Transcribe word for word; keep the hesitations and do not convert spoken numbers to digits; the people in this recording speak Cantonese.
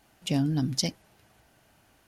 醬林積